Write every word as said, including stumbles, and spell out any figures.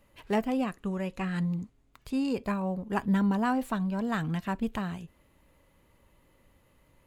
แล้วถ้าอยากดูรายการที่เรานำมาเล่าให้ฟังย้อนหลังนะคะพี่ต่าย